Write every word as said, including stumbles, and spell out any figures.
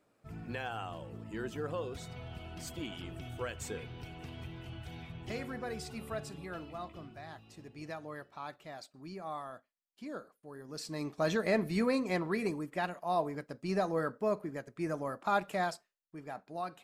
Now, here's your host, Steve Fretzin. Hey, everybody, Steve Fretzin here, and welcome back to the Be That Lawyer podcast. We are here for your listening pleasure and viewing and reading. We've got it all. We've got the Be That Lawyer book. We've got the Be That Lawyer podcast. We've got blog